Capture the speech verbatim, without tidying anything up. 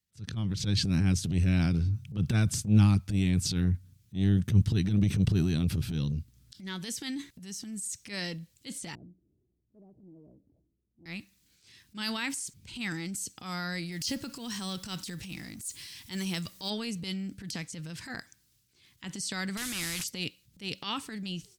It's a conversation that has to be had, but that's not the answer. You're complete going to be completely unfulfilled. Now this one, this one's good. It's sad, but I can relate. Right? My wife's parents are your typical helicopter parents, and they have always been protective of her. At the start of our marriage, they, they offered me